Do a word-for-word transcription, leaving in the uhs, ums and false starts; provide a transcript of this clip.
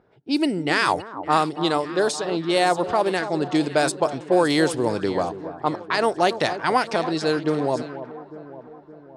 Even now, um, you know, they're saying, yeah, we're probably not going to do the best, but in four years we're going to do well. Um, I don't like that. I want companies that are doing well